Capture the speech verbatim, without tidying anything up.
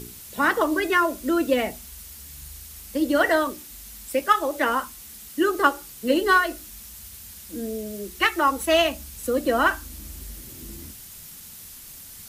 thỏa thuận với nhau đưa về, thì giữa đường sẽ có hỗ trợ lương thực, nghỉ ngơi, các đoàn xe sửa chữa.